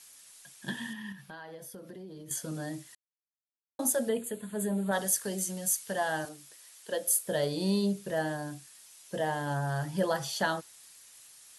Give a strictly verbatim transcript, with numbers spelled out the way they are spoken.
Ai, é sobre isso, né? Bom saber que você tá fazendo várias coisinhas pra, pra distrair, pra, pra relaxar.